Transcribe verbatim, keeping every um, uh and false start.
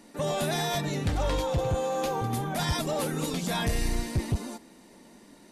Revolution.